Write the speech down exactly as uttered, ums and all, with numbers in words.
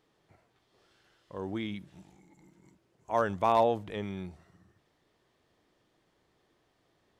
or we are involved in